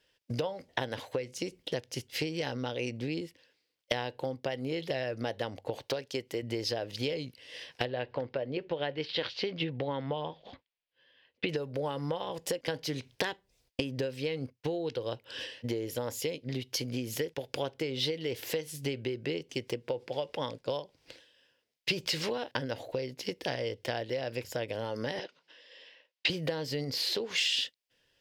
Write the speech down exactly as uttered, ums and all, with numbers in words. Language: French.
Donc, Anna Khouezit, la petite fille à Marie-Louise, est accompagnée de Madame Courtois, qui était déjà vieille. Elle l'a accompagnée pour aller chercher du bois mort. Puis le bois mort, tu sais, quand tu le tapes, il devient une poudre. Les anciens l'utilisaient pour protéger les fesses des bébés qui n'étaient pas propres encore. Puis tu vois, Anna Khouezit est allée avec sa grand-mère, puis dans une souche,